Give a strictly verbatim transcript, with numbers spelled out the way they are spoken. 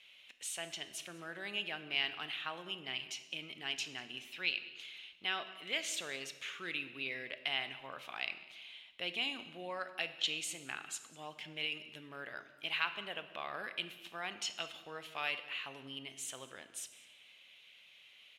sentence for murdering a young man on Halloween night in nineteen ninety-three. Now, this story is pretty weird and horrifying. Béguin wore a Jason mask while committing the murder. It happened at a bar in front of horrified Halloween celebrants.